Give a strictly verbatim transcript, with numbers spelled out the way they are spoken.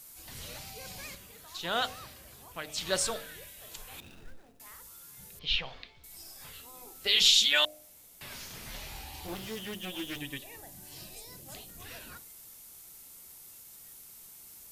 Tiens, prends les petits glaçons. T'es chiant. T'es chiant.